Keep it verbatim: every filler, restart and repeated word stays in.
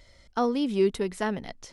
I'll leave you to examine it.